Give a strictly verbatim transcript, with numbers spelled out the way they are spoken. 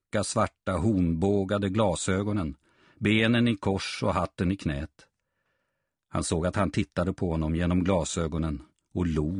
tjocka svarta hornbågade glasögonen, benen i kors och hatten i knät. Han såg att han tittade på honom genom glasögonen och log.